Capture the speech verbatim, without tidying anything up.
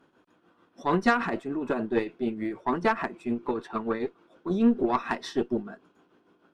皇家海军陆战队并与皇家海军构成为英国海事部门。